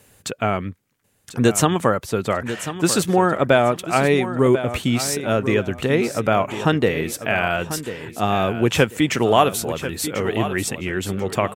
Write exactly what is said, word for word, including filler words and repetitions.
Um, that some of our episodes are. This is more about, I wrote a piece uh, the other day about Hyundai's ads, uh, which have featured a lot of celebrities in recent years, and we'll talk